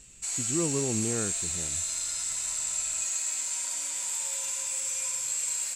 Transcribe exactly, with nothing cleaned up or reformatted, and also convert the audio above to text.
She drew a little nearer to him.